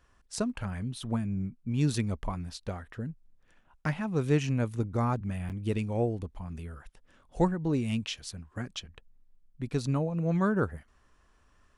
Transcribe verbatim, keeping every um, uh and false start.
Sometimes, when musing upon this doctrine, I have a vision of the God-man getting old upon the earth, horribly anxious and wretched, because no one will murder him.